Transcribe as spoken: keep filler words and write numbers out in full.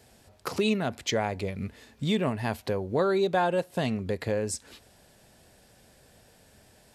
Cleanup Dragon. You don't have to worry about a thing because